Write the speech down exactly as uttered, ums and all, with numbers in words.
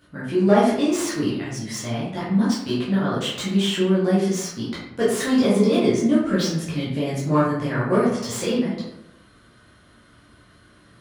Murphy, life is sweet, as you say. That must be acknowledged. To be sure, life is sweet. But sweet as it is, no persons can advance more than they are worth to save it.